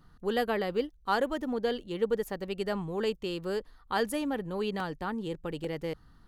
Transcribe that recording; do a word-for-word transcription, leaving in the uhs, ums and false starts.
உலகளவில் அறுபது முதல் எழுபது சதவிகிதம் மூளைத் தேய்வு அல்சைமர் நோயினால் தான் ஏற்படுகிறது.